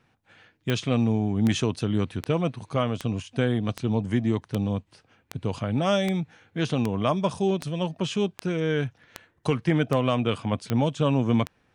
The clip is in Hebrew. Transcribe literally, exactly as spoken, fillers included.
יש לנו, אם מי שרוצה להיות יותר מתוחכם, יש לנו שתי מצלמות וידאו קטנות בתוך העיניים, ויש לנו עולם בחוץ, ואנחנו פשוט אה, קולטים את העולם דרך המצלמות שלנו, ומק...